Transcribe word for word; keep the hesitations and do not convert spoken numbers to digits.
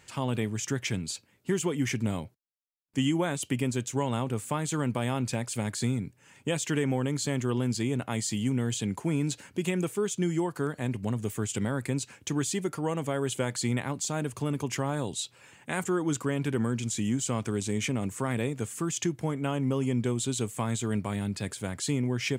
Holiday restrictions. Here's what you should know. The U S begins its rollout of Pfizer and BioNTech's vaccine. Yesterday morning, Sandra Lindsay, an I C U nurse in Queens, became the first New Yorker and one of the first Americans to receive a coronavirus vaccine outside of clinical trials. After it was granted emergency use authorization on Friday, the first two point nine million doses of Pfizer and BioNTech's vaccine were shipped